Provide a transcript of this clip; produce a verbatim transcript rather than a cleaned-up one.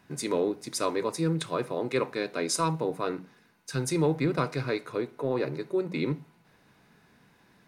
字母接受美國之音採訪記錄嘅第三部分，陳字母表達嘅係佢個人嘅觀點。